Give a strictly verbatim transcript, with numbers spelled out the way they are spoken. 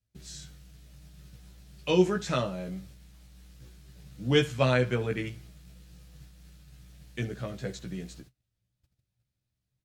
over time with viability in the context of the institute.